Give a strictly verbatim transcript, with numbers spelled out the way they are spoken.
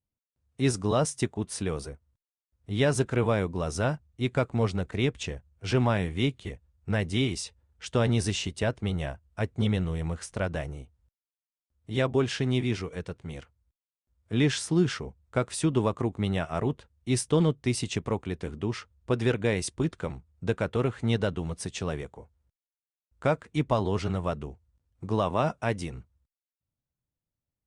Из глаз текут слезы. Я закрываю глаза и как можно крепче сжимаю веки, надеясь, что они защитят меня от неминуемых страданий. Я больше не вижу этот мир. Лишь слышу, как всюду вокруг меня орут и стонут тысячи проклятых душ, подвергаясь пыткам, до которых не додуматься человеку. Как и положено в аду. Глава один.